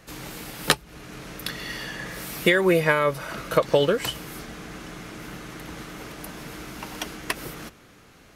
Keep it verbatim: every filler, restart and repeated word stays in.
Here we have cup holders.